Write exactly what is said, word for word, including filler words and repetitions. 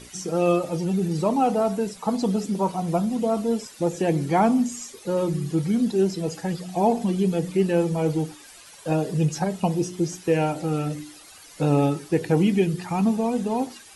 äh, also wenn du im Sommer da bist, kommt so ein bisschen drauf an, wann du da bist, was ja ganz äh, berühmt ist, und das kann ich auch nur jedem empfehlen, der mal so äh, in dem Zeitraum ist, bis der, äh, äh, der Caribbean Carnival dort.